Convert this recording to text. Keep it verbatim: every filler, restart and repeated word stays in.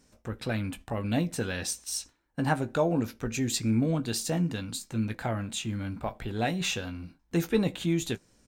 proclaimed pronatalists and have a goal of producing more descendants than the current human population. They've been accused of